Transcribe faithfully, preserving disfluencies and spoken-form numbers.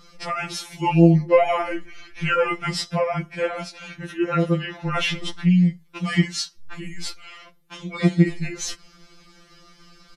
Time's flown by here on this podcast. If you have any questions, please, please, please, please.